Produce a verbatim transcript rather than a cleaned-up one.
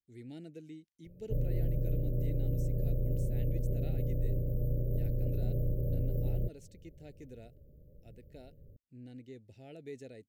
ವಿಮಾನದಲ್ಲಿ ಇಬ್ಬರು ಪ್ರಯಾಣಿಕರ ಮಧ್ಯೆ ನಾನು ಸಿಕ್ಕಾಕೊಂಡ್ ಸ್ಯಾಂಡ್ವಿಚ್ ತರ ಆಗಿದ್ದೆ, ಯಾಕಂದ್ರ ನನ್ನ ಆರ್ಮ್ ರೆಸ್ಟ್ ಕಿತ್ತ್ ಹಾಕಿದ್ರ. ಅದಕ್ಕ ನನ್ಗೆ ಭಾಳ ಬೇಜಾರಾಯ್ತು.